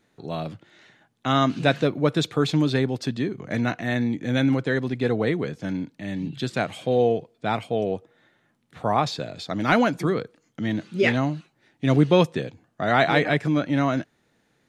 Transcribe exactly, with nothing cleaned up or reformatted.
love, um, that the, what this person was able to do, and and and then what they're able to get away with, and and just that whole that whole process. I mean, I went through it. I mean, yeah. you know, you know, we both did, right? I, yeah. I, I can, you know, and